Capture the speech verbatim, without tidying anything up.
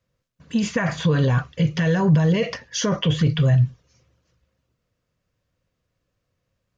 Bi zarzuela eta lau ballet sortu zituen.